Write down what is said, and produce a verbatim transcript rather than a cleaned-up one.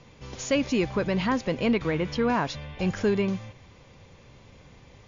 Safety equipment has been integrated throughout, including